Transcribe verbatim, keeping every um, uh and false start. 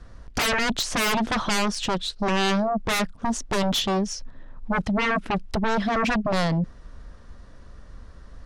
Down each side of the hall stretched long, backless benches with room for three hundred men.